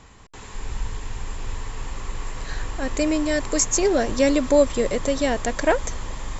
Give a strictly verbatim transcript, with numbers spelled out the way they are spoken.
а ты меня отпустила я любовью это я так рад